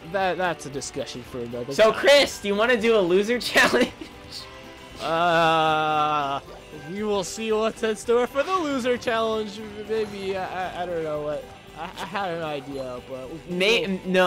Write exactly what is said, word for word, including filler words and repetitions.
that that's a discussion for another So, time. Chris, do you want to do a loser challenge? uh, you will see what's in store for the loser challenge. Maybe, I, I don't know what. I, I had an idea, but... May, we'll, no.